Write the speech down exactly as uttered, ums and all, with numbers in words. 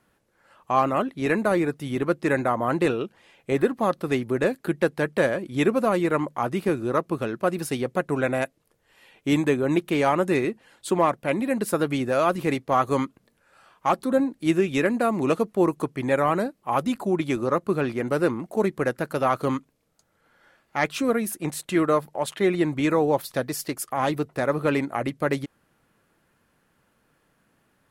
ஆனால் இரண்டாயிரத்தி இருபத்தி இரண்டாம் ஆண்டில் எதிர்பார்த்ததை விட கிட்டத்தட்ட இருபதாயிரம் அதிக இறப்புகள் பதிவு செய்யப்பட்டுள்ளன. இந்த எண்ணிக்கையானது சுமார் பன்னிரண்டு சதவீத அதிகரிப்பாகும். அத்துடன் இது இரண்டாம் உலகப் போருக்கு பின்னரான அதிகூடிய இறப்புகள் என்பதும் குறிப்பிடத்தக்கதாகும். ஆக்சுவரிஸ் institute of Australian bureau of statistics ஆய்வு தரவுகளின் அடிப்படையில்